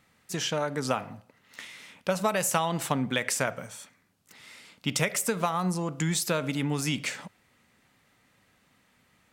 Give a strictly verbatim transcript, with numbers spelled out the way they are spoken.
Gesang. Das war der Sound von Black Sabbath. Die Texte waren so düster wie die Musik.